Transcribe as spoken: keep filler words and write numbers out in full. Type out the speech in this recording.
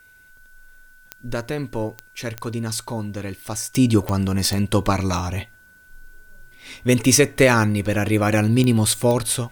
Da tempo cerco di nascondere il fastidio quando ne sento parlare. ventisette anni per arrivare al minimo sforzo